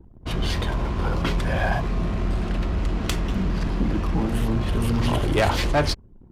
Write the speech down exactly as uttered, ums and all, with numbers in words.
Just kind of put up with that. Yeah, that's